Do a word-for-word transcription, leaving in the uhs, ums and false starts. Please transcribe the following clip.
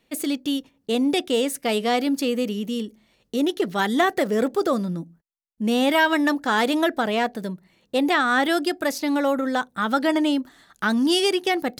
Facility എൻറെ case കൈകാര്യം ചെയ്ത രീതിയിൽ എനിക്ക് വല്ലാത്ത വെറുപ്പ് തോന്നുന്നു. നേരാവണ്ണം കാര്യങ്ങൾ പറയാത്തതും എൻറെ ആരോഗ്യപ്രശ്നങ്ങളോടുള്ള അവഗണനയും അംഗീകരിക്കാൻ പറ്റില്ല.